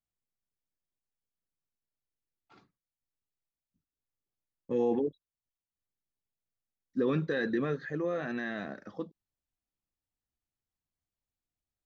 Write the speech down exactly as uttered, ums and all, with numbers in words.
هو بص، لو انت دماغك حلوه انا خد.